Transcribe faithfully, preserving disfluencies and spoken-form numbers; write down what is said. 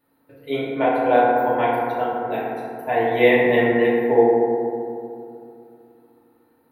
این مطلب کمکتان کند تهیه نمره خوب.